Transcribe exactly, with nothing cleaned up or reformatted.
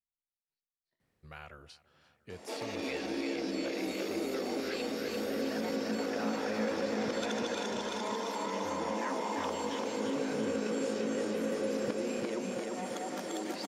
matters. It's so